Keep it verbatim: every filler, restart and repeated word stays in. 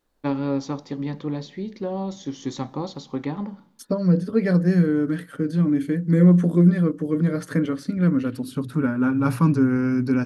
va ressortir bientôt la suite, là. C'est c'est sympa, ça se regarde. Ça, on m'a dit de regarder euh, mercredi, en effet. Mais moi, pour revenir, pour revenir à Stranger Things, là, moi, j'attends surtout la, la, la fin de, de la